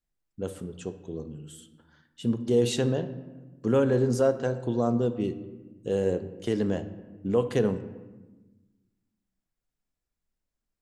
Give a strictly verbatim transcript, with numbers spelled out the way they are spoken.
lafını çok kullanıyoruz. Şimdi bu gevşeme, Bleuler'in zaten kullandığı bir e, kelime. Lockerum.